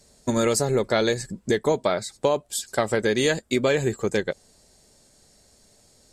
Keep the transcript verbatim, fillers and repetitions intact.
Numerosos locales de copas, pubs, cafeterías y varias discotecas.